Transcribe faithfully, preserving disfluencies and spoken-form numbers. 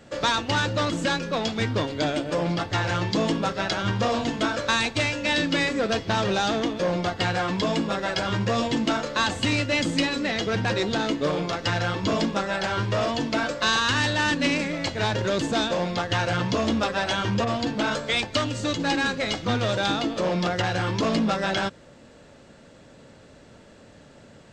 Vamos a gozar con mi conga. Bomba carambomba, carambomba. Allá en el medio del tablao. Bomba carambomba, carambomba. Así decía el negro está aislado. Bomba carambomba, carambomba. A la negra rosa. Bomba carambomba, carambomba. Que con su traje colorado. Bomba carambomba, carambomba.